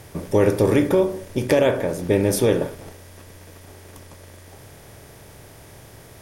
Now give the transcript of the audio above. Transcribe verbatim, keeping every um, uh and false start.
Puerto Rico y Caracas, Venezuela.